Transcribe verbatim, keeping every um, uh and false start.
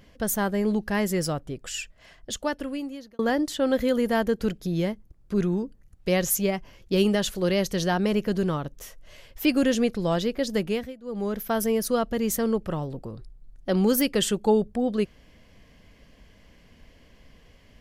passada em locais exóticos. As quatro Índias galantes são na realidade a Turquia, Peru, Pérsia e ainda as florestas da América do Norte. Figuras mitológicas da guerra e do amor fazem a sua aparição no prólogo. A música chocou o público